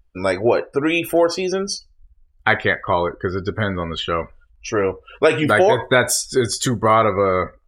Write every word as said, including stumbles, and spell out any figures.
in like what three, four seasons. I can't call it because it depends on the show. True, like Euphoria. Like that's it's too broad of a